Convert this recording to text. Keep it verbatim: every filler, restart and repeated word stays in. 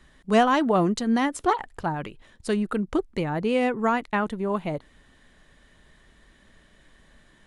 Well, I won't, and that's flat, Cloudy, so you can put the idea right out of your head.